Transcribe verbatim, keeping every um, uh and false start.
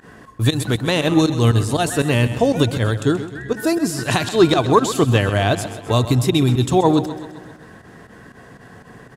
Vince McMahon would learn his lesson and pull the character, but things actually got worse from there as, while continuing to tour with